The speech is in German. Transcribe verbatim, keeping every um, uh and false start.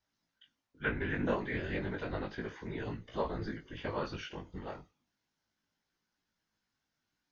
Wenn Melinda und Irene miteinander telefonieren, plaudern sie üblicherweise stundenlang.